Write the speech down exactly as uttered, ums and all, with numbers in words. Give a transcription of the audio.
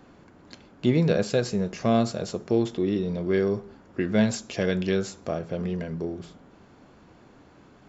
giving the assets in a trust as opposed to it in a will prevents challenges by family members